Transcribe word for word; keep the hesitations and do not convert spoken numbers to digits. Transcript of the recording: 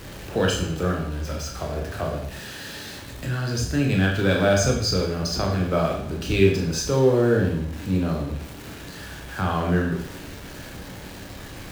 porcelain throne, as I like to call it. And I was just thinking after that last episode, and I was talking about the kids in the store, and you know how I remember